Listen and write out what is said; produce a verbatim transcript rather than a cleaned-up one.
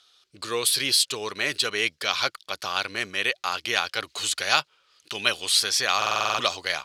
Grocery store میں جب ایک گاہک قطار میں میرے آگے آ کر گھس گیا تو میں غصے سے آلہ ہو گیا۔